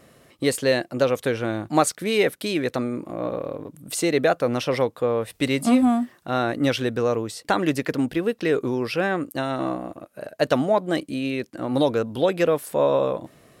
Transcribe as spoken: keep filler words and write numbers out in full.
Если даже в той же Москве, в Киеве, там э, все ребята на шажок впереди, uh-huh. э, нежели Беларусь. Там люди к этому привыкли, и уже э, это модно, и много блогеров... Э,